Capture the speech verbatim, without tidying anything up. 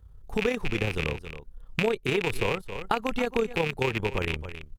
খুবেই সুবিধাজনক। মই এই বছৰ আগতীয়াকৈ কম কৰ দিব পাৰিম।